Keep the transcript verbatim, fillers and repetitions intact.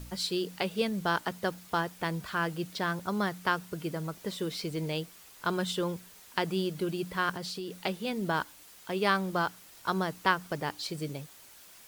ꯑꯁꯤ ꯑꯍꯦꯟꯕ ꯑꯇꯞꯄ ꯇꯥꯟꯊꯥꯒꯤ ꯆꯥꯡ ꯑꯃ ꯇꯥꯛꯄꯒꯤꯗꯃꯛꯇꯁꯨ ꯁꯤꯖꯤꯟꯅꯩ, ꯑꯃꯁꯨꯡ ꯑꯗꯤ ꯙꯨꯔꯤꯊꯥ ꯑꯁꯤ ꯑꯍꯦꯟꯕ ꯑꯌꯥꯡꯕ ꯑꯃ ꯇꯥꯛꯄꯗ ꯁꯤꯖꯤꯟꯅꯩ꯫